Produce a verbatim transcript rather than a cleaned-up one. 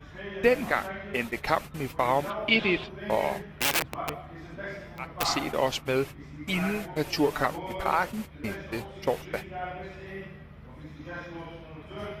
Dengang endte kampen i Farum et et, og andre set også med, inden returkampen i Parken endte torsdag.